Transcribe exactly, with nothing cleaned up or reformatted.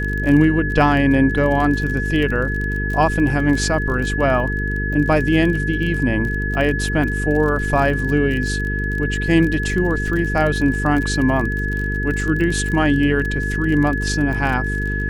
and we would dine and go on to the theater, often having supper as well, and by the end of the evening I had spent four or five louis, which came to two or three thousand francs a month, which reduced my year to three months and a half,